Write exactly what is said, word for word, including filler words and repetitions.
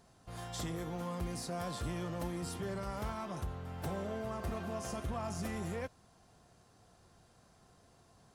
Chegou uma mensagem que eu não esperava, com a proposta quase